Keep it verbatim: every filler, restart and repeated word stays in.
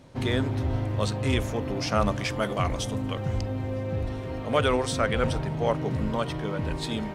Az év fotósának is megválasztottak. A Magyarországi Nemzeti Parkok nagykövete cím